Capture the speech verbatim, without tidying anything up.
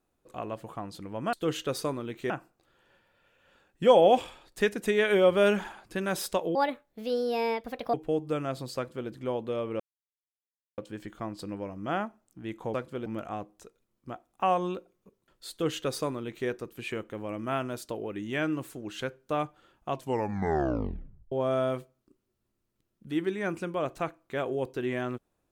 alla får chansen att vara med. Största sannolikhet. Ja, T T T är över till nästa år. Vi på fyrtio K. Podden är som sagt väldigt glad över att vi fick chansen att vara med. Vi kommer att med all största sannolikhet att försöka vara med nästa år igen och fortsätta att vara med. Och eh, vi vill egentligen bara tacka återigen